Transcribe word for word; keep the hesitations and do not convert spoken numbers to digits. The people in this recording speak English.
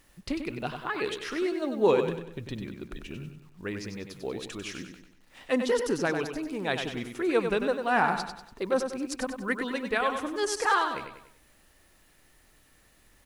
taken the highest tree in the wood," continued the pigeon, raising its voice to a shriek. "And just as I was thinking I should be free of them at last, they must needs come wriggling down from the sky."